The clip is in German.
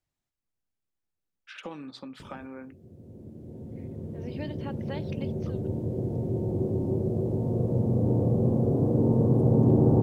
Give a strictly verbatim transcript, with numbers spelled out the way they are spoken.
Schon so 'n freien Willen. Also, ich würde tatsächlich zu